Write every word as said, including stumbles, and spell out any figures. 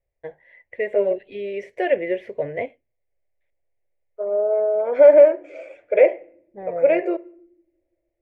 어, 그래서 이 숫자를 믿을 수가 없네. 아, 그래? 아, 어, 그래도